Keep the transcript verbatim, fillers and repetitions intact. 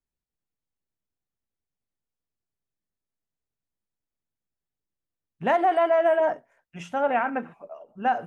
لا لا لا لا لا لا، تشتغل يا عم في... لا،